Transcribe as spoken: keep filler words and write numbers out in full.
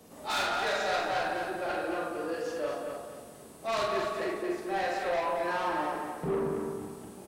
I guess I've had enough of this stuff. I'll just take this mask off now.